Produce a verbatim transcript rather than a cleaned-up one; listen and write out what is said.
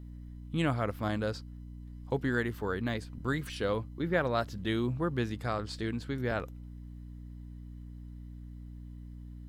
You know how to find us. Hope you're ready for a nice, brief show. We've got a lot to do. We're busy college students. We've got